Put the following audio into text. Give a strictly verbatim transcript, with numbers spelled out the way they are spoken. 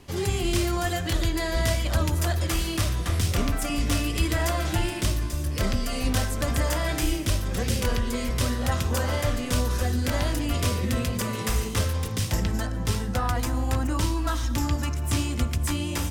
لي ولا بغناي أو فقري، انتي بإلهي اللي ما تبدالي، غير لي كل أحوالي وخلاني إهميني. أنا مقبول بعيونه ومحبوب كتير كتير،